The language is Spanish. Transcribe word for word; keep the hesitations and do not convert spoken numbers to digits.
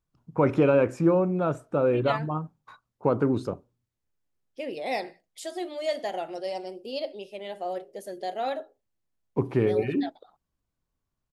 Cualquiera de acción hasta de Mira, drama. ¿Cuál te gusta? qué bien. Yo soy muy del terror, no te voy a mentir. Mi género favorito es el terror. Ok. Me gusta.